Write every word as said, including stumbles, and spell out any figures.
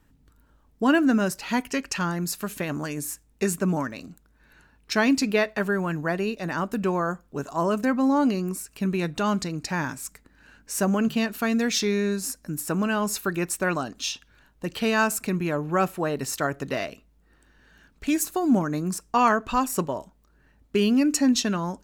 One of the most hectic times for families is the morning. Trying to get everyone ready and out the door with all of their belongings can be a daunting task. Someone can't find their shoes and someone else forgets their lunch. The chaos can be a rough way to start the day. Peaceful mornings are possible. Being intentional